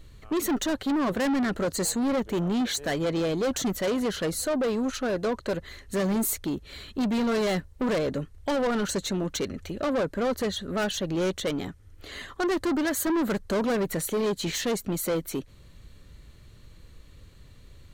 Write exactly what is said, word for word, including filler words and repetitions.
Nisam čak imao vremena procesuirati ništa jer je liječnica izišla iz sobe i ušao je doktor Zelinski i bilo je u redu. Ovo je ono što ćemo učiniti. Ovo je proces vašeg liječenja. Onda je to bila samo vrtoglavica sljedećih šest mjeseci.